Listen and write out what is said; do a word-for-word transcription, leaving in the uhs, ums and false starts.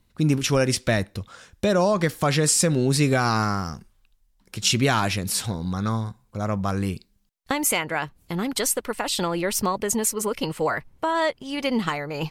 quindi ci vuole rispetto, però che facesse musica che ci piace, insomma, no? Quella roba lì. I'm Sandra, and I'm just the professional your small business was looking for. But you didn't hire me